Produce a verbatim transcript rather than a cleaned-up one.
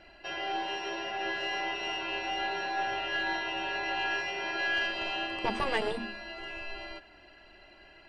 Coucou Manu.